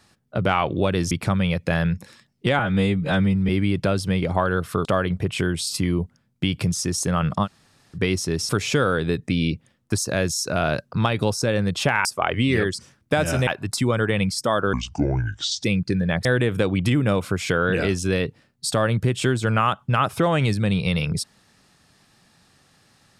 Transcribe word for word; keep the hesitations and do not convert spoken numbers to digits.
about what is becoming it, then yeah, maybe I mean maybe it does make it harder for starting pitchers to be consistent on on a basis. For sure that the this as uh, Michael said in the chat, five years. Yep. That's yeah. a, the two hundred inning starter is going extinct in the next narrative that we do know for sure yeah. is that starting pitchers are not not throwing as many innings.